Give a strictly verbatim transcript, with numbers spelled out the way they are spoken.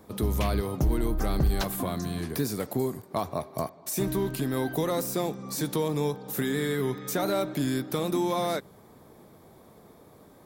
Tu vale orgulho pra minha família. Tese da couro, ah, ah, ah. Sinto que meu coração se tornou frio, se adaptando a